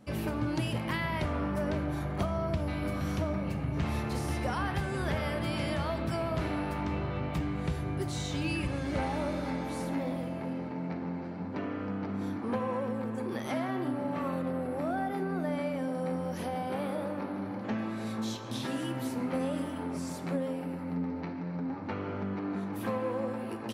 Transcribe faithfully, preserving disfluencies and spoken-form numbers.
From the anger, oh, oh, just gotta let it all go. But she loves me more than anyone who wouldn't lay her hand. She keeps me spring.